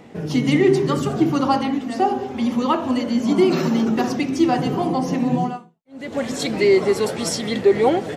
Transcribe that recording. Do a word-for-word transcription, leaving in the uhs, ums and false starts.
Qu'il y ait des luttes, bien sûr qu'il faudra des luttes, tout ça, mais il faudra qu'on ait des idées, qu'on ait une perspective à défendre dans ces moments-là. Une des politiques des, des hospices civils de Lyon,